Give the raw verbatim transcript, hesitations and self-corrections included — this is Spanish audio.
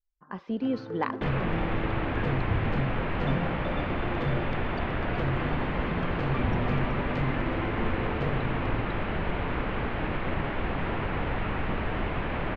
a Sirius Black.